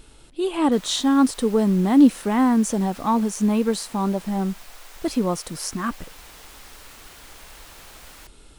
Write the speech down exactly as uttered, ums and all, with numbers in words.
He had a chance to win many friends and have all his neighbors fond of him, but he was too snappy.